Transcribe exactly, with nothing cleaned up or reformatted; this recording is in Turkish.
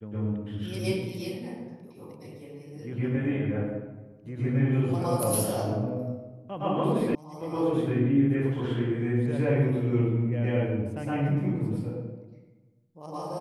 Yirmi, yirmi. Yok be yirmi değil. yirmi değil ya. yirmi videosuna kalmıştım. Ama o süreyi, Defko süreyi güzel götürüyordum, geldim. Sen gittin mi kızımsa? Valla